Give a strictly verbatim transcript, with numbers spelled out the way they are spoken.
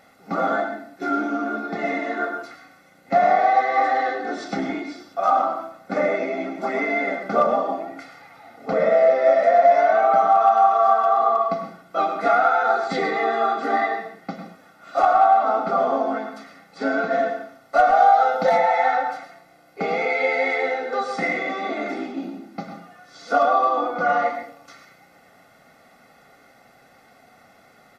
Run to live in the streets of Bay Window, where all of God's children are going to live up there in the city so bright.